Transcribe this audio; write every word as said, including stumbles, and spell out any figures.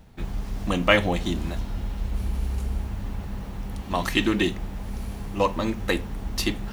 เหมือนไปหัวหินนะหมอคิดดูดิรถมันติดชิป